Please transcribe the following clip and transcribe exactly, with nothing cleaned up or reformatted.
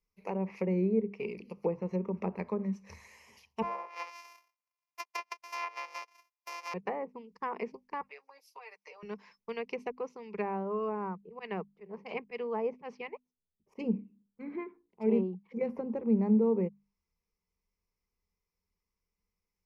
para freír, que lo puedes hacer con patacones. ¿Verdad? Es un ca es un cambio muy fuerte. Uno uno que está acostumbrado a y bueno, yo no sé, ¿en Perú hay estaciones? Sí, ujú, ahorita Okey. ya están terminando de